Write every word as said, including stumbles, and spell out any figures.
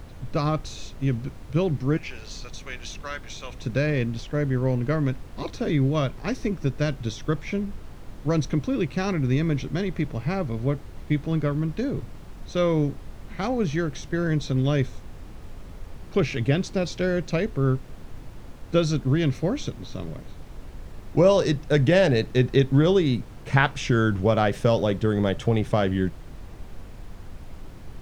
dot, you know, build bridges. That's the way you describe yourself today and describe your role in the government. I'll tell you what, I think that that description runs completely counter to the image that many people have of what people in government do. So how was your experience in life push against that stereotype, or does it reinforce it in some ways? Well, it again, it, it, it really captured what I felt like during my twenty-five year